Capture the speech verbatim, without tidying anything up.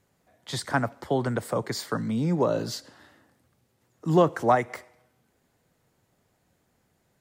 just kind of pulled into focus for me was, look, like,